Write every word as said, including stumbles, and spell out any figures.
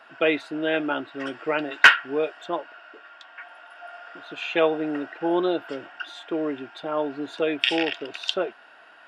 basin there mounted on a granite worktop. Lots of shelving in the corner for storage of towels and so forth. There's soap